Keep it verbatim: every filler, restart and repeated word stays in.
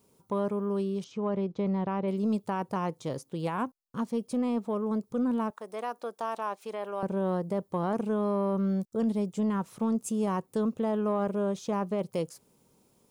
părului și o regenerare limitată a acestuia, afecțiunea evoluând până la căderea totală a firelor de păr în regiunea frunții, a tâmplelor și a vertex.